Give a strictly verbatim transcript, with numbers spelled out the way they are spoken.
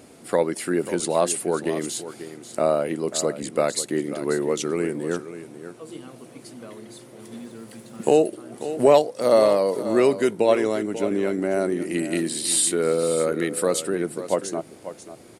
probably three of his last four games. Uh, he looks like he's back skating the way he was early in the year. How's he handle the peaks and valleys? Oh, well, uh, real good body language on the young man. He, he's, uh, I mean, frustrated. The puck's not.